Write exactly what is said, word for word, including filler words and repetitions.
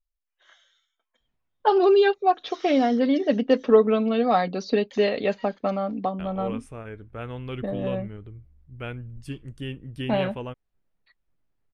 Ama onu yapmak çok eğlenceliydi de bir de programları vardı. Sürekli yasaklanan, Ha, banlanan. orası ayrı. Ben onları e, kullanmıyordum. Ben Ce- Ge- Genia e, falan